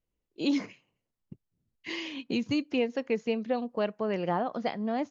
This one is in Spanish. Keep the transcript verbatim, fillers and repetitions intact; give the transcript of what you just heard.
Y, y sí pienso que siempre un cuerpo delgado, o sea, no es